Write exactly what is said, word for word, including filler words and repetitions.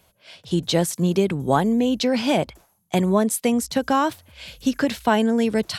He just needed one major hit, and once things took off, he could finally retire